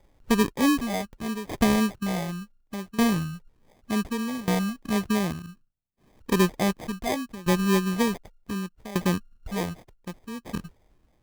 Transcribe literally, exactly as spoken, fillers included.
For the intellect understands man as man, and to man as man. It is accidental that he exists in the present, past, or future.